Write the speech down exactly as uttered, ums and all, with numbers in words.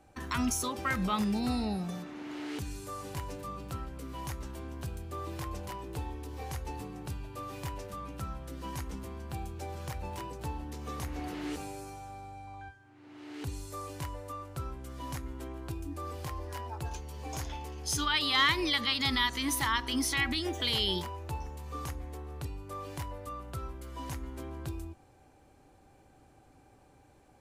Ang super bango. So ayan, lagay na natin sa ating serving plate.